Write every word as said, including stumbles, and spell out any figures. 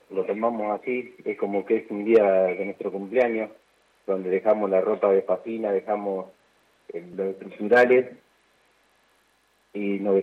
lo tomamos así, es como que es un día de nuestro cumpleaños, donde dejamos la ropa de Facina, dejamos eh, los estructurales y nos